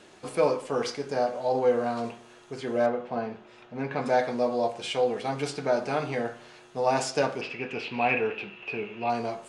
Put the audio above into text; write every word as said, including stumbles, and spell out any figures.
Fill it first, get that all the way around with your rabbet plane, and then come back and level off the shoulders. I'm just about done here. The last step is to get this miter to, to line up